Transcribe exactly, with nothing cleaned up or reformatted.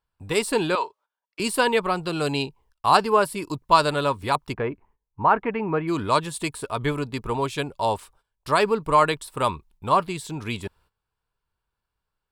దేశంలో ఈశాన్య ప్రాంతంలోని ఆదివాసీ ఉత్పాదనల వ్యాప్తికై మార్కెటింగ్ మరియు లాజిస్టిక్స్ అభివృద్ధి promotion of tribal products from north eastern region.